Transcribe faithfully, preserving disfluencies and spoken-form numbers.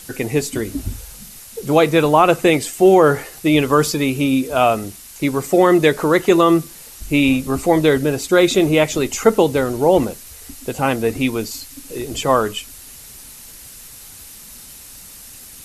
American history. Dwight did a lot of things for the university. He um, he reformed their curriculum. He reformed their administration. He actually tripled their enrollment the time that he was in charge.